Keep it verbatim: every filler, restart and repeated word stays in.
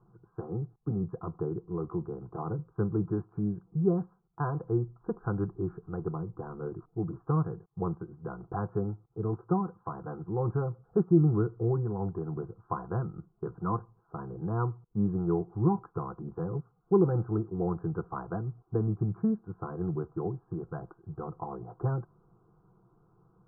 saying we need to update local game data, simply just choose yes, and a six hundred-ish megabyte download will be started. Once it's done patching, it'll start FiveM's launcher, assuming we're already logged in with FiveM. If not, sign in now. Using your Rockstar details will eventually launch into FiveM, then you can choose to sign in with your C F X dot R E account